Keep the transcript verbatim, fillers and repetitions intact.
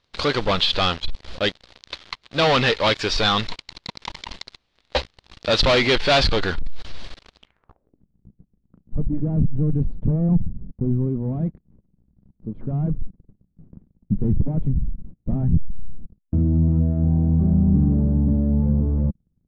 Click a bunch of times. Like, no one hate, likes this sound. That's why you get fast clicker. Hope you guys enjoyed this tutorial. Please leave a like, subscribe, and thanks for watching. Bye.